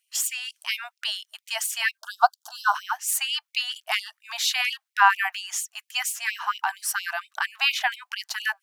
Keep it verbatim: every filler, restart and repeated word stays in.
C M P इत्यस्य प्रवक्त्र्याः C P L Michel पैराडीस् इत्यस्याः अनुसारम् अन्वेषणं प्रचलत्